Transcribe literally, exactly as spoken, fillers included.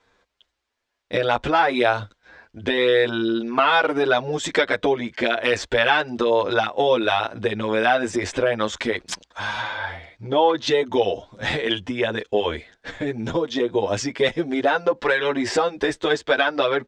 en la playa del mar de la música católica, esperando la ola de novedades y estrenos que ay, no llegó el día de hoy. No llegó. Así que mirando por el horizonte, estoy esperando a ver